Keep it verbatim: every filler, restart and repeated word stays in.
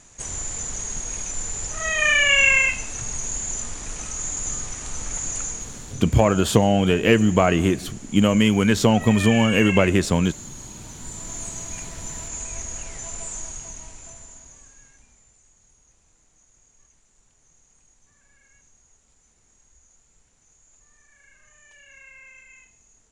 The part of the song that everybody hits. You know what I mean? When this song comes on, everybody hits on this.